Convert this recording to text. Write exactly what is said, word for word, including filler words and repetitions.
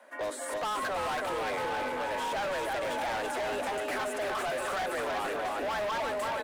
will sparkle like new, with a showroom finish guarantee and custom clothes for everyone. Why wait?